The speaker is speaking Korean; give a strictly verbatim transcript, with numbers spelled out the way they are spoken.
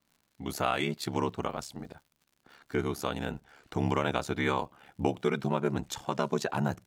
무사히 집으로 돌아갔습니다. 그 후 써니는 동물원에 가서도요, 목도리 도마뱀은 쳐다보지 않았고